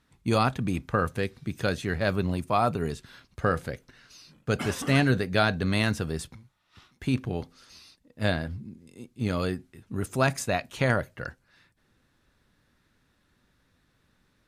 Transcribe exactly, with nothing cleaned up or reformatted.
You ought to be perfect because your Heavenly Father is perfect. But the standard that God demands of His people, uh, you know, it reflects that character.